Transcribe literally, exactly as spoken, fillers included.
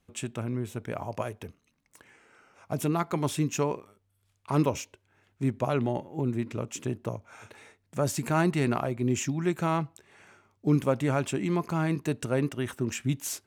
haben müssen bearbeiten. Also Nackermer sind schon anders wie Balmer und wie Glattstädter. Was die hatten, die haben eine eigene Schule gehabt. Und was die halt schon immer hatten, der Trend Richtung Schweiz.